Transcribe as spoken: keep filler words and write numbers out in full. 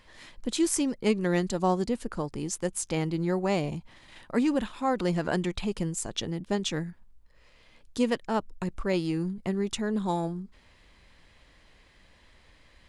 But you seem ignorant of all the difficulties that stand in your way, or you would hardly have undertaken such an adventure. Give it up, I pray you, and return home.